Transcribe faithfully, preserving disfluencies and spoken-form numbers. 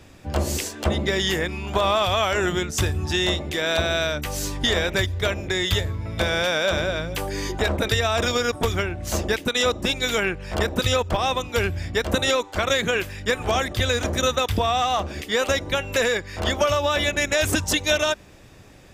நீங்க என் வாழ்வில் செஞ்சீங்க எதை கண்டு என்ன எத்தனையோ அருவருப்புகள், எத்தனையோ தீங்குகள், எத்தனையோ பாவங்கள், எத்தனையோ கரைகள் என் வாழ்க்கையில் இருக்கிறதப்பா. எதை கண்டு இவ்வளவா என்னை நேசிச்சீங்க?